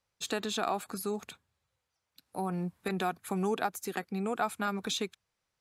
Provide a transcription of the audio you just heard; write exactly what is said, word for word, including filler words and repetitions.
städtische aufgesucht und bin dort vom Notarzt direkt in die Notaufnahme geschickt.